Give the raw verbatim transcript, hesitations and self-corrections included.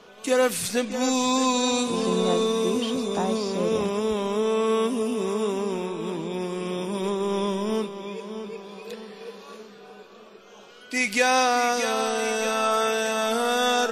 گرفته بود دیگر